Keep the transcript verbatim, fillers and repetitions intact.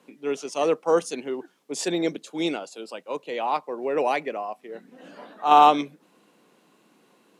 there was this other person who was sitting in between us. It was like, okay, awkward. Where do I get off here? Um,